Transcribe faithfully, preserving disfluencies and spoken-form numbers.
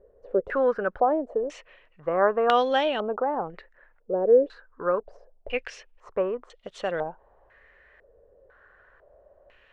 As for tools and appliances, there they all lay on the ground. Ladders, ropes, picks, spades, et cetera.